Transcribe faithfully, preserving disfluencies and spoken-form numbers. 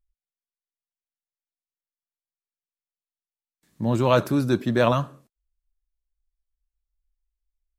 Bonjour à tous depuis Berlin.